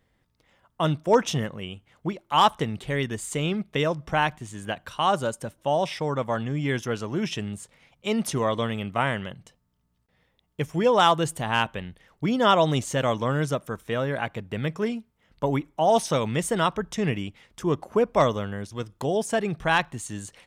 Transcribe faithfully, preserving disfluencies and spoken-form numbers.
Unfortunately, we often carry the same failed practices that cause us to fall short of our New Year's resolutions into our learning environment. If we allow this to happen, we not only set our learners up for failure academically, but we also miss an opportunity to equip our learners with goal-setting practices